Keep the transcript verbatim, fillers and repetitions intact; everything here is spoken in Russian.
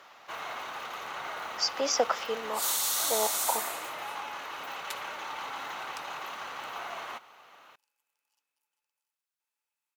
список фильмов окко.